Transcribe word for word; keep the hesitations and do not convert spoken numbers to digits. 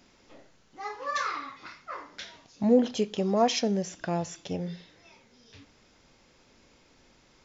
мультики машины сказки